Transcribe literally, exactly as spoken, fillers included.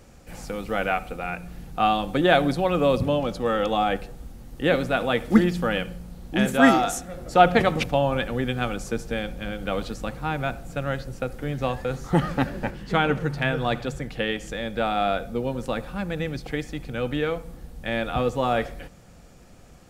So it was right after that. Um, but yeah, it was one of those moments where like, yeah, it was that like freeze we, frame. We and, freeze. Uh, so I pick up the phone and we didn't have an assistant, and I was just like, hi, Matt, Generation Seth Green's office. Trying to pretend like just in case. And uh, the woman was like, hi, my name is Tracy Canobio. And I was like,